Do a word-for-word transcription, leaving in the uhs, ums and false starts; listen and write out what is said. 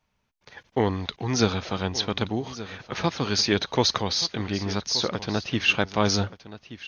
Und unser Referenzwörterbuch favorisiert Couscous im Gegensatz zur Alternativschreibweise.